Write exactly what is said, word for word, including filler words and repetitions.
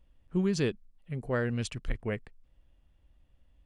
"Who is it?" inquired Mister Pickwick.